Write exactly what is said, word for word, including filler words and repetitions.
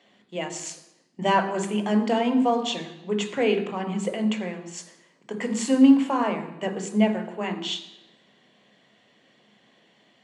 Yes, that was the undying vulture which preyed upon his entrails, the consuming fire that was never quenched.